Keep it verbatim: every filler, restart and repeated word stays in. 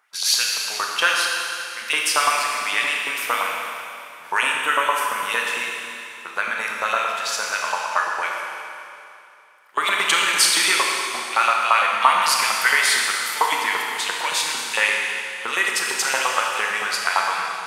Set the board just date songs. It can be anything from Rain Girl from Yeti or Lemonade Love. Just send that all our way. We're going to be joined in the studio uh, by Mama Scout very soon. But before we do, of course, our question of the day related to the title of their newest album.